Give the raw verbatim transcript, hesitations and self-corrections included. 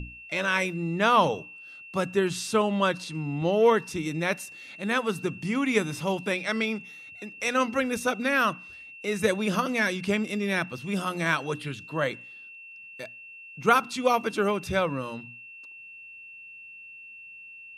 And I know, but there's so much more to you. And that's and that was the beauty of this whole thing. I mean, and, and I'll bring this up now, is that we hung out. You came to Indianapolis. We hung out, which was great. Dropped you off at your hotel room.